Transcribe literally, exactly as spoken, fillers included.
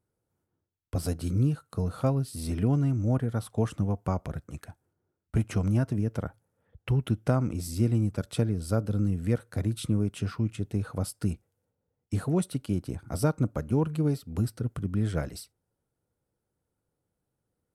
Позади них колыхалось зеленое море роскошного папоротника. Причем не от ветра. Тут и там из зелени торчали задранные вверх коричневые чешуйчатые хвосты. И хвостики эти, азартно подергиваясь, быстро приближались.